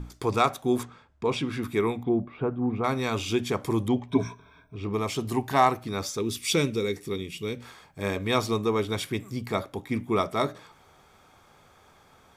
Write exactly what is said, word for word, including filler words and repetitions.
podatków poszlibyśmy w kierunku przedłużania życia produktów, żeby nasze drukarki, nasz cały sprzęt elektroniczny miał lądować na śmietnikach po kilku latach.